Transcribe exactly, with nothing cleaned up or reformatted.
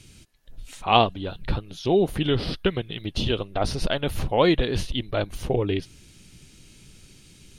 Fabian kann so viele Stimmen imitieren, dass es eine Freude ist, ihm beim Vorlesen